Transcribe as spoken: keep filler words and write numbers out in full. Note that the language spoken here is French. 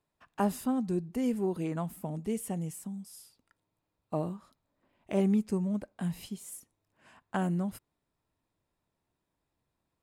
afin de dévorer l'enfant dès sa naissance. Or, elle mit au monde un fils, un enfant